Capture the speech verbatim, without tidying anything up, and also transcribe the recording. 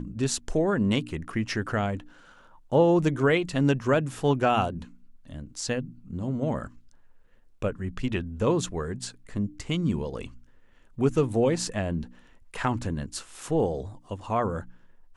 This poor naked creature cried, "Oh, the great and the dreadful God," and said no more, but repeated those words continually, with a voice and countenance full of horror,